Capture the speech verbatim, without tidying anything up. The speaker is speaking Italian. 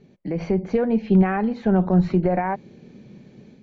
Le sezioni finali sono considerate